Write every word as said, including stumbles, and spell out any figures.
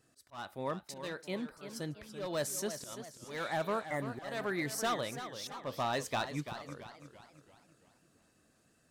platform to their in-person P O S system, wherever and whatever you're selling, Shopify's got you covered.